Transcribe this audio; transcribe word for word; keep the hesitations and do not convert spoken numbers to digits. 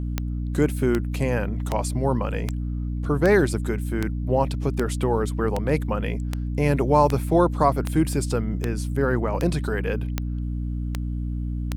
Good food can cost more money. Purveyors of good food want to put their stores where they'll make money, and while the for-profit food system is very well integrated,